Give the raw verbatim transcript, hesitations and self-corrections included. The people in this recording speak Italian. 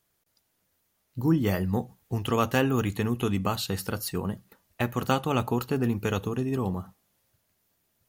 Guglielmo, un trovatello ritenuto di bassa estrazione, è portato alla corte dell'imperatore di Roma.